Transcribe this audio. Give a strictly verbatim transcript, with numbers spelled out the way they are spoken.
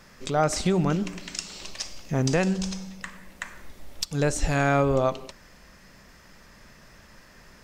class human, and then let's have uh,